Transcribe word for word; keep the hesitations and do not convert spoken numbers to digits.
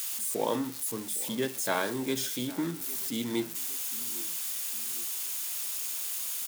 Form von vier Zahlen geschrieben, die mit